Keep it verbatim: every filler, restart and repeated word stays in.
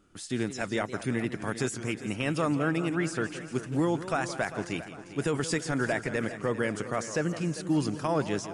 Students have the opportunity to participate in hands-on learning and research with world-class faculty. With over six hundred academic programs across seventeen schools and colleges,